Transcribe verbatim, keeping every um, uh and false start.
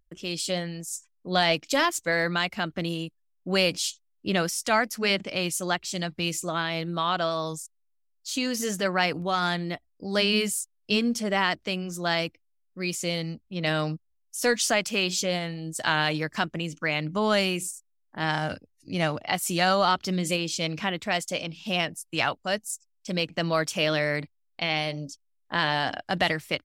applications like Jasper, my company, which, you know, starts with a selection of baseline models, chooses the right one, lays into that things like recent, you know, search citations, uh, your company's brand voice, uh, you know, S E O optimization, kind of tries to enhance the outputs to make them more tailored and uh, a better fit